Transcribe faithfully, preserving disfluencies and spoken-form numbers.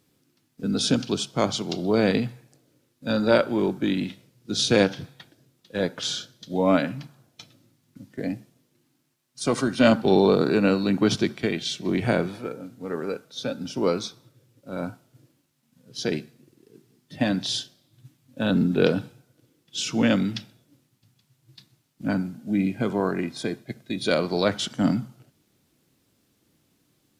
in the simplest possible way, and that will be the set X, Y. Okay. So, for example, uh, in a linguistic case, we have, uh, whatever that sentence was, uh, say, tense and uh, swim, and we have already, say, picked these out of the lexicon.